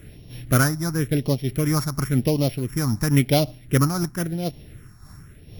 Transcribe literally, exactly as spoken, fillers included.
Para ello, desde el consistorio se presentó una solución técnica que Manuel Cárdenas